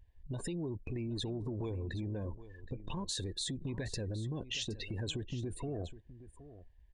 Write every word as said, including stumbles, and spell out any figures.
Nothing will please all the world, you know, but parts of it suit me better than much that he has written before.